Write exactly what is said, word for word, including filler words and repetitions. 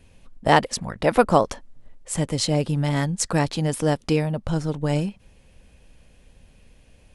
"That is more difficult," said the Shaggy Man, scratching his left ear in a puzzled way.